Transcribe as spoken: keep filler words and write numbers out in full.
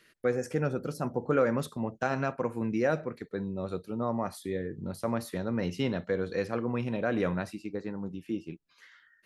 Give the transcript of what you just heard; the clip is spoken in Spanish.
Pues es que nosotros tampoco lo vemos como tan a profundidad porque pues nosotros no vamos a estudiar, no estamos estudiando medicina, pero es algo muy general y aún así sigue siendo muy difícil.